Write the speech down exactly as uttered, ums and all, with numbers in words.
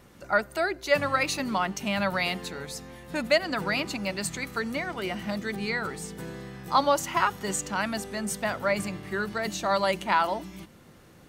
are third-generation Montana ranchers who've been in the ranching industry for nearly a hundred years. Almost half this time has been spent raising purebred Charolais cattle